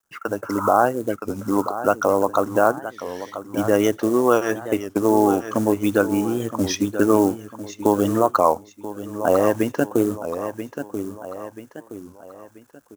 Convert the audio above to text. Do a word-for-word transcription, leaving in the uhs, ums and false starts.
daquele bairro, daquele, daquela localidade, e daí é tudo é feito pelo promovido ali, reconhecido pelo governo local. Aí é bem tranquilo, aí é bem tranquilo, aí é bem tranquilo, aí é bem tranquilo.